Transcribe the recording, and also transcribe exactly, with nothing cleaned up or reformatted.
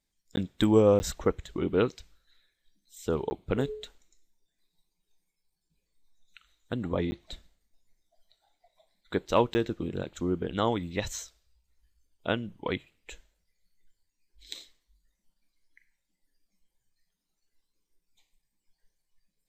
and do a script rebuild. So open it and wait. Script's outdated, we'd like to rebuild now, yes. And wait.